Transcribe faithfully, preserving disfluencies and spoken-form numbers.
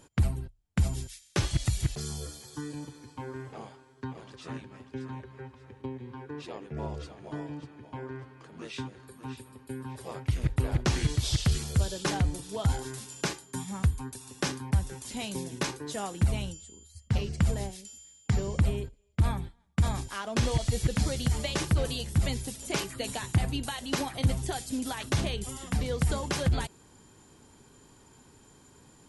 Charlie Baltimore, Commissioner, Clark Kent got beats. For the love of what? Uh-huh. Entertainment, Charlie Angels, H-Class, Lil It, uh, uh. I don't know if it's the pretty face or the expensive taste that got everybody wanting to touch me like Case. Feels so good like